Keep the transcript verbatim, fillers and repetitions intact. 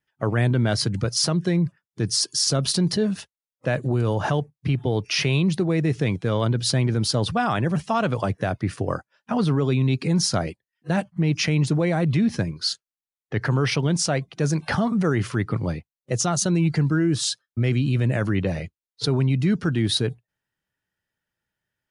a random message, but something that's substantive that will help people change the way they think. They'll end up saying to themselves, wow, I never thought of it like that before. That was a really unique insight. That may change the way I do things. The commercial insight doesn't come very frequently. It's not something you can produce maybe even every day. So when you do produce it,